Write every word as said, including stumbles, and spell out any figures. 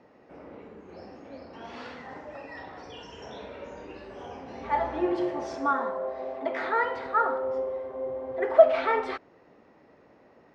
Had a beautiful smile, and a kind heart, and a quick hand to